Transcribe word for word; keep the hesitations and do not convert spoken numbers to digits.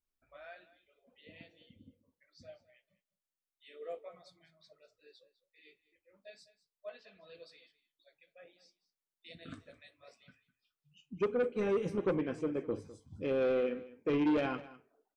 mal y luego bien y como que no se sabe muy bien. Y Europa más o menos hablaste de eso. Eh, mi pregunta es, ¿cuál es el modelo a seguir? O sea, ¿qué país tiene el internet más libre? Yo creo que hay, es una combinación de cosas. Eh, te diría,